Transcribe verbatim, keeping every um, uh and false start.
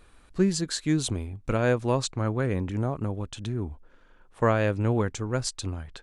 Please excuse me, but I have lost my way and do not know what to do, for I have nowhere to rest tonight.